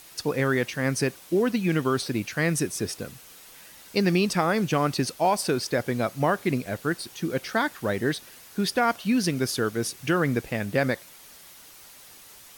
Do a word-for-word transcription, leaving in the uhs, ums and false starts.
area transit or the university transit system. In the meantime, Jaunt is also stepping up marketing efforts to attract riders who stopped using the service during the pandemic.